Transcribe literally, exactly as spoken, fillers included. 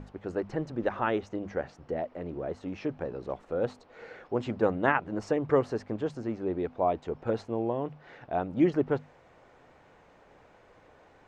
because they tend to be the highest interest debt anyway, so you should pay those off first. Once you've done that, then the same process can just as easily be applied to a personal loan. Um, usually